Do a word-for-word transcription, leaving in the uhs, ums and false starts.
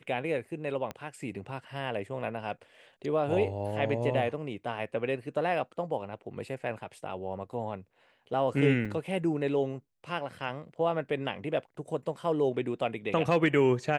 เหตุการณ์ที่เกิดขึ้นในระหว่างภาคสี่ถึงภาคห้าอะไรช่วงนั้นนะครับที่ว่าอ๋อเฮ้ยใครเป็นเจไดต้องหนีตายแต่ประเด็นคือตอนแรกอะต้องบอกนะผมไม่ใช่แฟนคลับ Star Wars มาก่อนเราอะเคยอืมก็แค่ดูในโรงภาคละครั้งเพราะว่ามันเป็นหนังที่แบบทุกคนต้องเข้าโรงไปดูตอนเด็กๆอ่ะต้องเข้าไปดูใช่